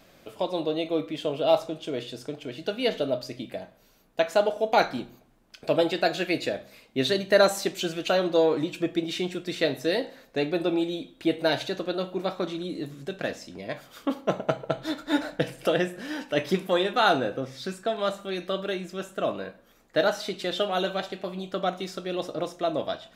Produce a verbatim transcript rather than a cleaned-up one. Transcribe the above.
wchodzą do niego i piszą, że a skończyłeś się, skończyłeś i to wjeżdża na psychikę. Tak samo chłopaki. To będzie tak, że wiecie, jeżeli teraz się przyzwyczają do liczby pięćdziesiąt tysięcy, to jak będą mieli piętnaście, to będą kurwa chodzili w depresji, nie? To jest takie pojebane. To wszystko ma swoje dobre i złe strony. Teraz się cieszą, ale właśnie powinni to bardziej sobie rozplanować.